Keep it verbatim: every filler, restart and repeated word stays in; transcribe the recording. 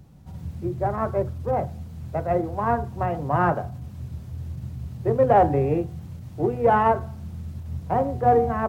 He cannot express that I want my mother. Similarly, we are hankering after